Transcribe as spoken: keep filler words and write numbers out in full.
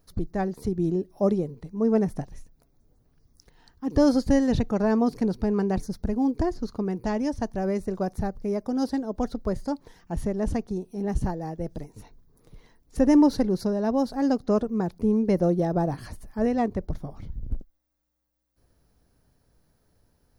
Hospital Civil Oriente. Muy buenas tardes. A todos ustedes les recordamos que nos pueden mandar sus preguntas, sus comentarios a través del WhatsApp que ya conocen o, por supuesto, hacerlas aquí en la sala de prensa. Cedemos el uso de la voz al doctor Martín Bedoya Barajas. Adelante, por favor.